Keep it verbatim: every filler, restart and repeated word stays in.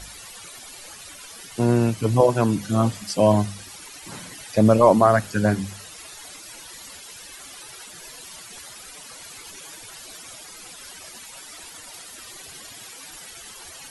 إمم، طب هو كان بالعكس آه، كان مروّق معانا الكلام.